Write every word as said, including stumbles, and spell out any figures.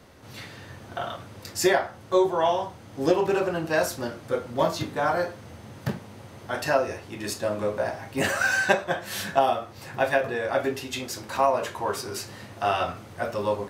Um, so yeah, overall, a little bit of an investment, but once you've got it, I tell you, you just don't go back. um, I've had to. I've been teaching some college courses um, at the local